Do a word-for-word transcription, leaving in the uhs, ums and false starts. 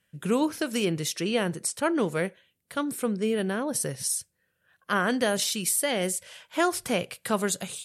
Growth of the industry and its turnover come from their analysis. And as she says, health tech covers a